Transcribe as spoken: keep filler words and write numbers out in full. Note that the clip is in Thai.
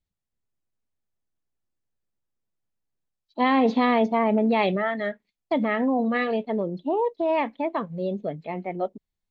ใช่ใช่ใช่มันใหญ่มากนะแต่น้างงมากเลยถนนแคบแคบแค่สองเลนสวนกันแต่รถ